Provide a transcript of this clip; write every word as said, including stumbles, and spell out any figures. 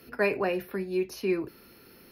Great way for you to